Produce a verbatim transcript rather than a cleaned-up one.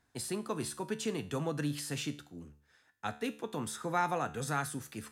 i synkovi z kopičiny do modrých sešitků a ty potom schovávala do zásuvky v